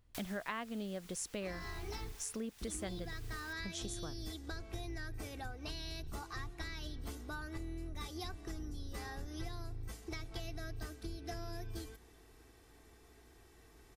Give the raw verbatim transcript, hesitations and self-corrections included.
In her agony of despair, sleep descended, and she slept.